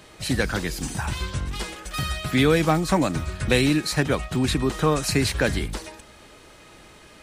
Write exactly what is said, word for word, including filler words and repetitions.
시작하겠습니다. 브이오에이 방송은 매일 새벽 두 시부터 세 시까지